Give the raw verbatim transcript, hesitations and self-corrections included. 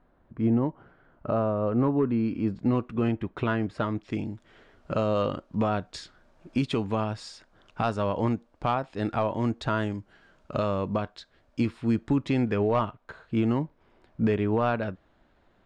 you know. Uh, nobody is not going to climb something, uh, but each of us has our own path and our own time. Uh, but if we put in the work, you know, the reward